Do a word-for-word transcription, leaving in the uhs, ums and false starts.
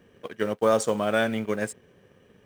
yo no puedo asomar a ninguna escena